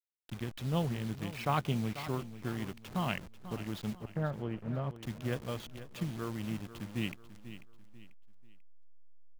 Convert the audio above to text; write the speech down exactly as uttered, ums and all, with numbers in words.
to get to know him in a shockingly short period of time, but it was apparently enough to get us to where we needed to be.